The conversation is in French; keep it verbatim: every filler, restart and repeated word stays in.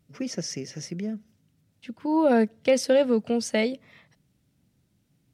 Oui, ça c'est, ça c'est bien. Du coup, euh, quels seraient vos conseils